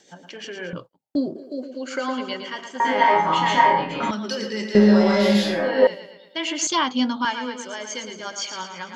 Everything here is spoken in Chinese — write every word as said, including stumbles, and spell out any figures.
呃，就是护护肤霜里面它自带防晒那种。嗯，对对对，对，我也是。对，但是夏天的话，因为紫外线比较强，然后